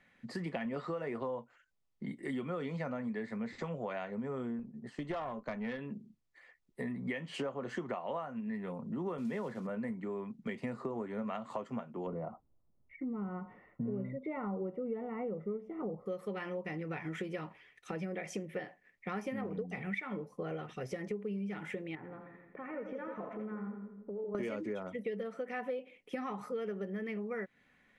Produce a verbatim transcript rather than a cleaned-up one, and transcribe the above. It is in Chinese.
你自己感觉喝了以后，有没有影响到你的什么生活呀？有没有睡觉感觉嗯延迟啊，或者睡不着啊那种？如果没有什么，那你就每天喝，我觉得蛮好处蛮多的呀。是吗？我是这样，我就原来有时候下午喝，喝完了我感觉晚上睡觉好像有点兴奋，然后现在我都改成上午喝了，好像就不影响睡眠了。它还有其他好处呢？我我现在是觉得喝咖啡挺好喝的，闻的那个味儿。